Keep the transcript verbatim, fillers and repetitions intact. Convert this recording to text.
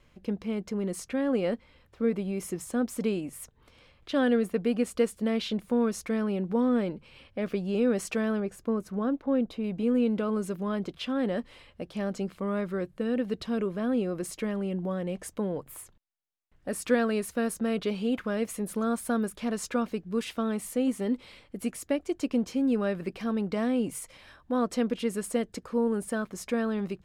compared to in Australia through the use of subsidies. China is the biggest destination for Australian wine. Every year, Australia exports one point two billion dollars of wine to China, accounting for over a third of the total value of Australian wine exports. Australia's first major heatwave since last summer's catastrophic bushfire season is expected to continue over the coming days. While temperatures are set to cool in South Australia and Victoria,